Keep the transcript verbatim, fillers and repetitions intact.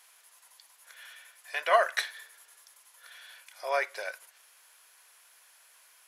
and dark. I like that.